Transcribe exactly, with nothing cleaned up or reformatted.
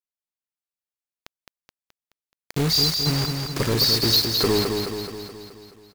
Про сестру.